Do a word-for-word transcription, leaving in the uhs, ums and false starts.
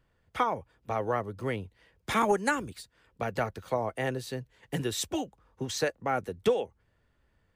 Power by Robert Greene. Powernomics by Doctor Claude Anderson. And The Spook Who Sat by the Door